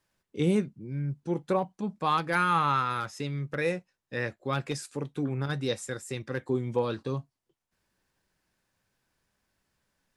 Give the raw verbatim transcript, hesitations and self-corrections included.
E, mhmm, purtroppo paga sempre, ehm, qualche sfortuna di esser sempre coinvolto.